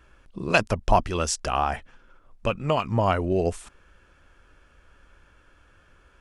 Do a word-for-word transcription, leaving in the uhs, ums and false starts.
Let the populace die, but not my wolf.